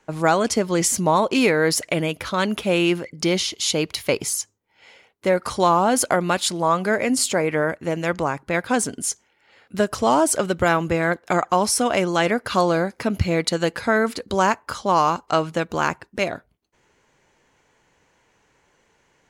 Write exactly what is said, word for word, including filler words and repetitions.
of relatively small ears and a concave dish-shaped face. Their claws are much longer and straighter than their black bear cousins. The claws of the brown bear are also a lighter color compared to the curved black claw of the black bear.